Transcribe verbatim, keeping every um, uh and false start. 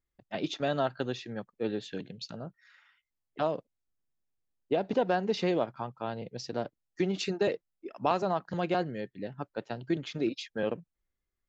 Yani içmeyen arkadaşım yok, öyle söyleyeyim sana. Ya ya bir de bende şey var kanka, hani mesela gün içinde bazen aklıma gelmiyor bile. Hakikaten gün içinde içmiyorum.